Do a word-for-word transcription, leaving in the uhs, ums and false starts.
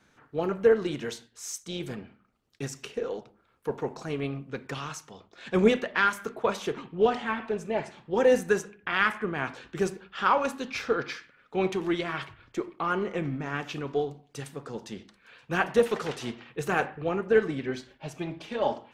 One of their leaders, Stephen, is killed for proclaiming the gospel. And we have to ask the question, what happens next? What is this aftermath? Because how is the church going to react to unimaginable difficulty? That difficulty is that one of their leaders has been killed.